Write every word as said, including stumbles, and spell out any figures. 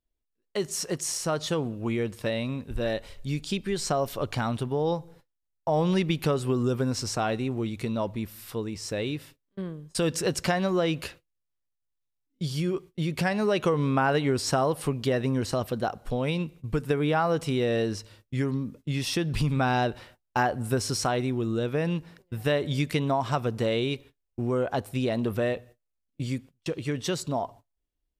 it's it's such a weird thing that you keep yourself accountable only because we live in a society where you cannot be fully safe. Mm. So it's it's kind of like you you kind of like are mad at yourself for getting yourself at that point, but the reality is you're you should be mad at the society we live in, that you cannot have a day where at the end of it you you're just not